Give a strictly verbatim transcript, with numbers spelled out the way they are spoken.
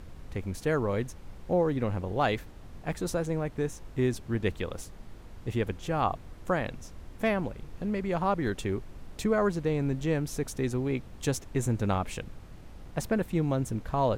taking steroids, or you don't have a life, exercising like this is ridiculous. If you have a job, friends, family, and maybe a hobby or two, two hours a day in the gym six days a week just isn't an option. I spent a few months in college